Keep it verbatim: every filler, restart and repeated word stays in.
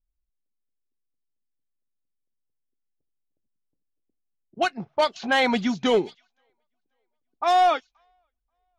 What in fuck's name are you doing? Oh!